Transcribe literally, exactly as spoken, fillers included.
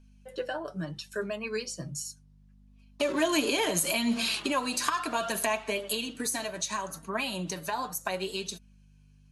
development for many reasons. It really is. And, you know, we talk about the fact that eighty percent of a child's brain develops by the age of